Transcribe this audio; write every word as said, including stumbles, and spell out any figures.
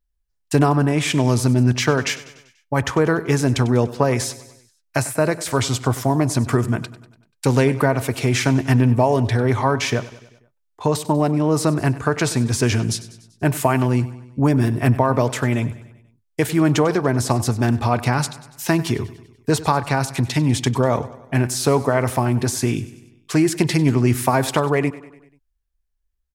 Denominationalism in the church, why Twitter isn't a real place, aesthetics versus performance improvement, delayed gratification and involuntary hardship, postmillennialism and purchasing decisions, and finally, women and barbell training. If you enjoy the Renaissance of Men podcast, thank you. This podcast continues to grow, and it's so gratifying to see. Please continue to leave five-star rating.